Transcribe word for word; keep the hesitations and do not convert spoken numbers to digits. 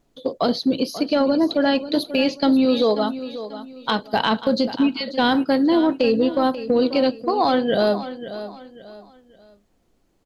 तो उसमें इससे क्या होगा ना, थोड़ा एक तो स्पेस कम यूज होगा आपका। आपको जितनी देर काम करना है वो टेबल को आप खोल के रखो और